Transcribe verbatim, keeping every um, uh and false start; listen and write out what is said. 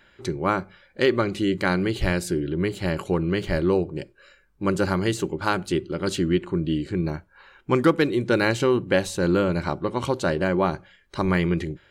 ถึงว่าเอ๊ะบางทีการไม่แคร์สื่อหรือไม่แคร์คนไม่แคร์โลกเนี่ยมันจะทำให้สุขภาพจิตแล้วก็ชีวิตคุณดีขึ้นนะมันก็เป็น international best seller นะครับแล้วก็เข้าใจได้ว่าทำไมมันถึง